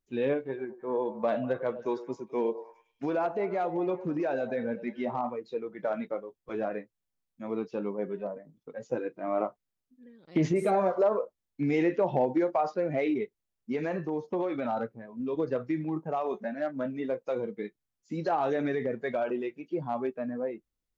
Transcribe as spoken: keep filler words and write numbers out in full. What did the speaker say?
इसलिए फिर तो ब- अंदर का दोस्तों से तो बुलाते क्या, वो लोग खुद ही आ जाते हैं घर पे कि हाँ भाई चलो गिटार निकालो बजा रहे हैं। मैं बोला चलो भाई बजा रहे हैं, तो ऐसा रहता है हमारा। किसी नाइस। का मतलब, मेरे तो हॉबी और पास टाइम है ही है। ये मैंने दोस्तों को भी बना रखा है, उन लोगों को जब भी मूड खराब होता है ना या मन नहीं लगता घर पे, सीधा आ गया मेरे घर पे गाड़ी लेके कि हाँ भाई तने भाई